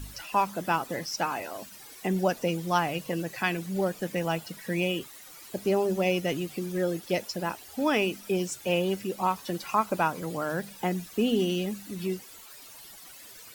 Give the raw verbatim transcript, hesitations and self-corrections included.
talk about their style and what they like and the kind of work that they like to create. But the only way that you can really get to that point is A, if you often talk about your work, and B, you